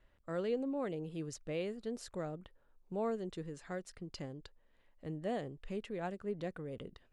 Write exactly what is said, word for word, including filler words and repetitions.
Early in the morning he was bathed and scrubbed, more than to his heart's content, and then patriotically decorated.